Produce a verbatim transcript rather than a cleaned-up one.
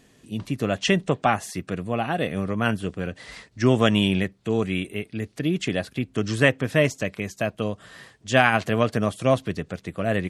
intitola Cento passi per volare, è un romanzo per giovani lettori e lettrici, l'ha scritto Giuseppe Festa, che è stato già altre volte nostro ospite, in particolare